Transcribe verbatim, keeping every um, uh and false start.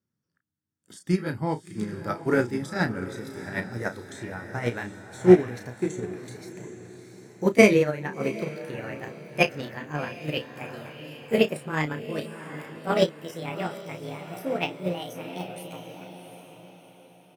Stephen Hawkingilta kuunneltiin säännöllisesti hänen ajatuksiaan päivän suurista kysymyksistä. Utelijoina oli tutkijoita, tekniikan alan yrittäjiä, yritysmaailman huippuja, poliittisia johtajia ja suuren yleisön edustajia.